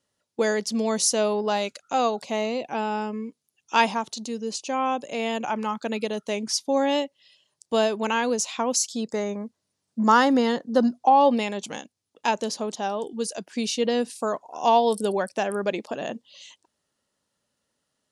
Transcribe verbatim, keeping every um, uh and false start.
where it's more so like, oh, okay, um, I have to do this job and I'm not going to get a thanks for it. But when I was housekeeping, my man, the all management at this hotel was appreciative for all of the work that everybody put in.